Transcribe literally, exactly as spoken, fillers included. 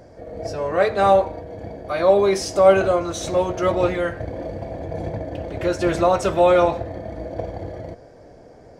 So right now, I always started on a slow dribble here because there's lots of oil